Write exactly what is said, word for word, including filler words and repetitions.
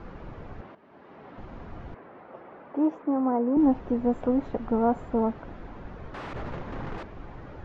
Песня Малиновки, заслыша голосок.